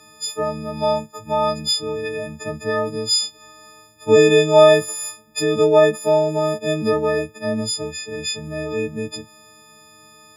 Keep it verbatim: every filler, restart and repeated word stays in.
From the month of monsoon and Temperatures, fleeting life to the white fauna in the lake, and association may lead me to